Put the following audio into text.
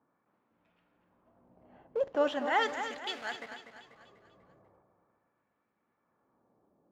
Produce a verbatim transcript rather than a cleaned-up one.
Мне тоже нравится Сергей Лазарев.